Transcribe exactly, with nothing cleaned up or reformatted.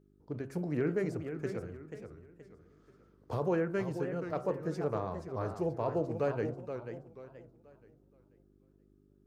근데 중국이 열 명 있으면 표시가 나요. 바보 열 명 있으면 딱 봐도 표시가 나. 아, 이쪽은 바보 군단이다, 이 군단이다, 이 군단이다.